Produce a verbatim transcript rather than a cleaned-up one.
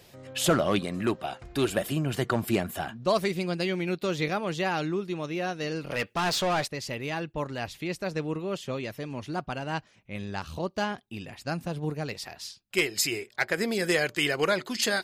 Solo hoy en Lupa, tus vecinos de confianza. doce y cincuenta y un minutos, llegamos ya al último día del repaso a este serial por las fiestas de Burgos. Hoy hacemos la parada en la jota y las danzas burgalesas. Que el S I E, Academia de Arte y Laboral Cuxa,